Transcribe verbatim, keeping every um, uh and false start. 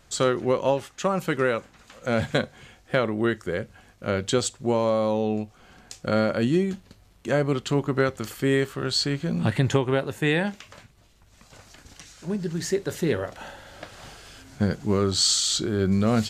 So, well, I'll try and figure out uh, how to work that. Uh, just while, uh, are you able to talk about the fair for a second? I can talk about the fair. When did we set the fair up? It was in nineteen